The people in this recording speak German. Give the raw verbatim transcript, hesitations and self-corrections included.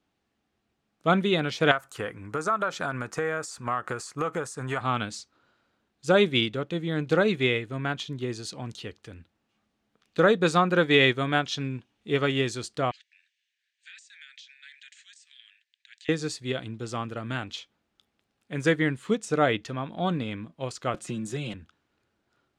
Wenn wir in der Schrift kicken, besonders an Matthäus, Markus, Lukas und Johannes, sehen wir, dort wir in drei Wege, wo Menschen Jesus ankickten. Drei besondere Wege, wo Menschen über Jesus dachten. Viele Menschen nehmen das Fuß an, dass Jesus wie ein besonderer Mensch. Und sie werden Fuß reit, um am Annehmen aus Gott sein sehen.